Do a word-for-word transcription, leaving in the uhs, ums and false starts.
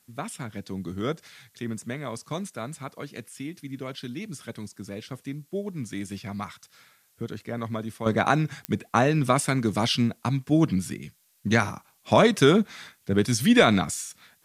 Wasserrettung gehört. Clemens Menger aus Konstanz hat euch erzählt, wie die Deutsche Lebensrettungsgesellschaft den Bodensee sicher macht. Hört euch gerne nochmal die Folge an, mit allen Wassern gewaschen am Bodensee. Ja, heute, da wird es wieder nass.